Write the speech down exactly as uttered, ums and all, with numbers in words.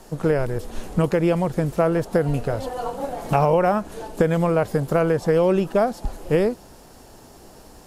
nucleares, no queríamos centrales térmicas. Ahora tenemos las centrales eólicas, ¿eh?